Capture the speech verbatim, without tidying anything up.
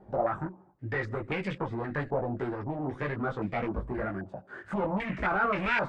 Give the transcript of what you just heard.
trabajo. Desde que eres presidenta hay cuarenta y dos mil mujeres más en paro en Castilla-La Mancha. cien mil parados más